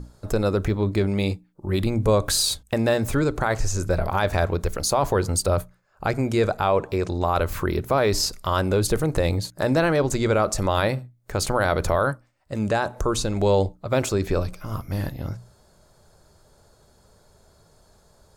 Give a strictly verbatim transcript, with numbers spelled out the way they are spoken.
Then other people have given me reading books. And then through the practices that I've had with different softwares and stuff, I can give out a lot of free advice on those different things. And then I'm able to give it out to my customer avatar. And that person will eventually feel like, oh man, you know,